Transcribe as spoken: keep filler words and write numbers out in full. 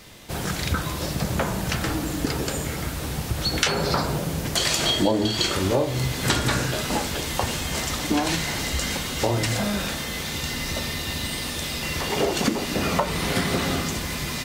Morgen. Guten Morgen. Morgen. Morgen.